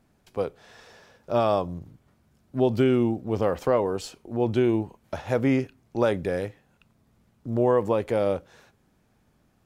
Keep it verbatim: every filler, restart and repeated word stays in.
But um, we'll do, with our throwers, we'll do a heavy leg day, more of like a